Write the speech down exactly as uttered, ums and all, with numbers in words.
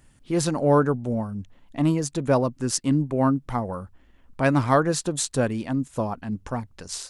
He is an orator born, and he has developed this inborn power by the hardest of study and thought and practice.